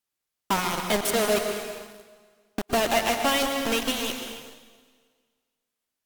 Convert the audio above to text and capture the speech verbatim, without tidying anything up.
Um, and so, like, but I, I find maybe